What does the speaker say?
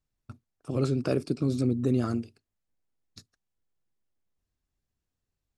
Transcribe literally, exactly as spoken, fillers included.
فخلاص انت عرفت تنظم الدنيا عندك.